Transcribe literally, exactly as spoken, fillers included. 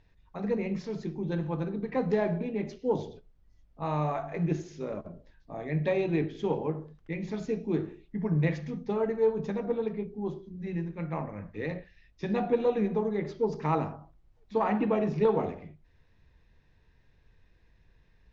అందుకని యంగ్స్టర్స్ ఎక్కువ చనిపోతానికి because they have been exposed in this entire episode. Youngsters ఎక్కువ. ఇప్పుడు నెక్స్ట్ థర్డ్ వేవ్ చిన్నపిల్లలకి ఎక్కువ వస్తుంది ఎందుకంటా ఉంటారంటే చిన్నపిల్లలు ఇంతవరకు ఎక్స్పోజ్ కాల, సో యాంటీబాడీస్ లేవు వాళ్ళకి.